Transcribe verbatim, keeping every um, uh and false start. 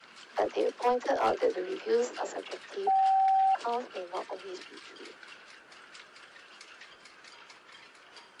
But they pointed out that the reviews are subjective, counts may not always be true.